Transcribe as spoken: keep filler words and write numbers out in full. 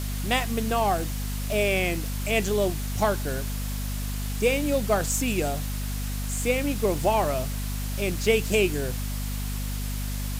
Matt Menard and Angelo Parker, Daniel Garcia, Sammy Guevara, and Jake Hager